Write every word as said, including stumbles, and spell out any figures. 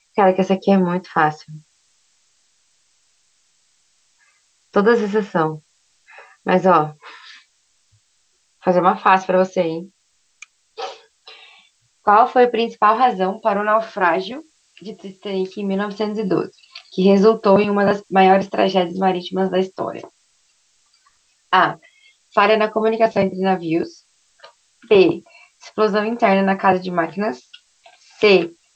Cara, que essa aqui é muito fácil. Todas essas são. Mas, ó, vou fazer uma fácil pra você, hein? Qual foi a principal razão para o naufrágio de Titanic em mil novecentos e doze, que resultou em uma das maiores tragédias marítimas da história? A. Falha na comunicação entre navios. B. Explosão interna na casa de máquinas. C.